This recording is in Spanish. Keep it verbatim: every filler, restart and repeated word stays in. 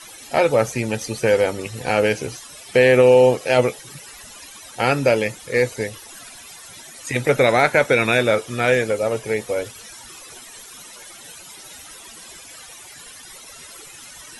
Algo así me sucede a mí a veces. Pero, hab- ándale, ese. Siempre trabaja, pero nadie, la- nadie le daba el crédito a él.